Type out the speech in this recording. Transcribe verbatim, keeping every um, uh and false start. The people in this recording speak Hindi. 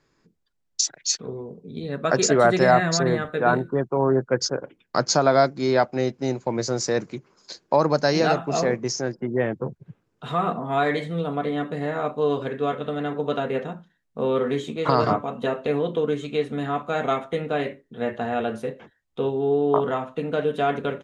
तो ये है, बाकी अच्छी अच्छी बात है, जगह है हमारे आपसे यहाँ पे भी। जान के तो ये अच्छा अच्छा लगा कि आपने इतनी इन्फॉर्मेशन शेयर की। और बताइए नहीं अगर आप कुछ आओ। एडिशनल चीजें हैं तो। हाँ हाँ, एडिशनल हमारे यहाँ पे है। आप हरिद्वार का तो मैंने आपको बता दिया था। और ऋषिकेश हाँ अगर हाँ। आप, आप जाते हो तो ऋषिकेश में आपका राफ्टिंग का एक रहता है अलग से। तो वो राफ्टिंग का जो चार्ज करते